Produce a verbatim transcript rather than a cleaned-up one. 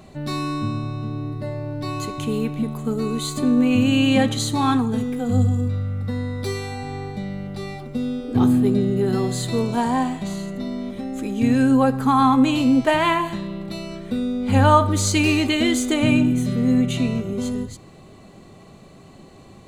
To keep you close to me, I just wanna let go. Nothing else will last, for you are coming back. Help me see this day through Jesus.